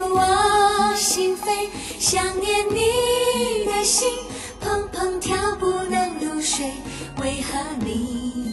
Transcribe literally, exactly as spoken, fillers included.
我心扉，想念你的心怦怦跳，不能入睡，为何你